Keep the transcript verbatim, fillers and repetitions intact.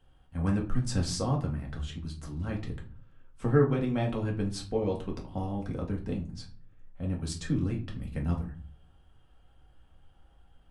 And when the princess saw the mantle, she was delighted, for her wedding mantle had been spoilt with all the other things, and it was too late to make another.